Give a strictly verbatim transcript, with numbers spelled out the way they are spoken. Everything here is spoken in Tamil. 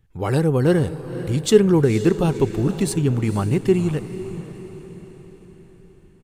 வளர வளர டீச்சருங்களோட எதிர்பார்ப்பை பூர்த்தி செய்ய முடியுமான்னே தெரியல.